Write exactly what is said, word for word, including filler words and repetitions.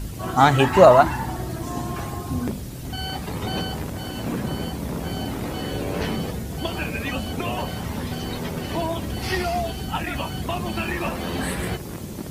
ආ හිතුවා